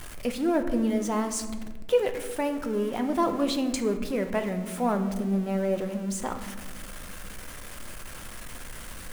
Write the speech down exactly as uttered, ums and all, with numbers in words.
If your opinion is asked, give it frankly and without wishing to appear better informed than the narrator himself.